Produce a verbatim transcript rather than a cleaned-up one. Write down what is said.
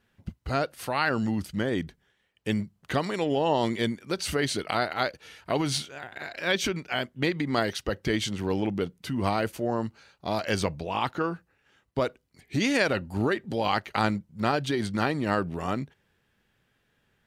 Pat Freiermuth made. And coming along, and let's face it, I I, I was I, I shouldn't I, maybe my expectations were a little bit too high for him uh, as a blocker, but he had a great block on Najeh's nine-yard run.